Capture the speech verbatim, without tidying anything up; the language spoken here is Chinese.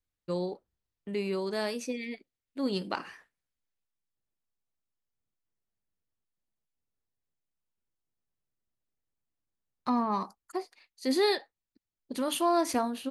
旅游的一些录影吧。哦，可是只是怎么说呢？小红书